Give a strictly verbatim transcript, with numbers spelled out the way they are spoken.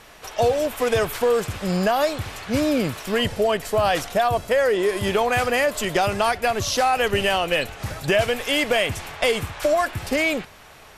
oh for their first nineteen three-point tries. Calipari, you, you don't have an answer. You got to knock down a shot every now and then. Devin Ebanks, a fourteen